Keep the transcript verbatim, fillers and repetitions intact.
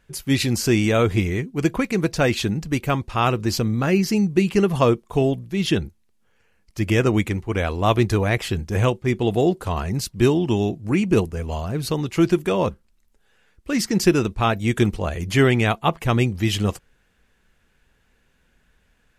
It's Vision C E O here with a quick invitation to become part of this amazing beacon of hope called Vision. Together we can put our love into action to help people of all kinds build or rebuild their lives on the truth of God. Please consider the part you can play during our upcoming Vision of